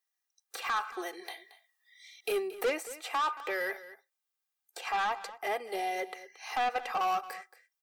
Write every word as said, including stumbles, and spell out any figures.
Kaplan. In this chapter, Kat and Ned have a talk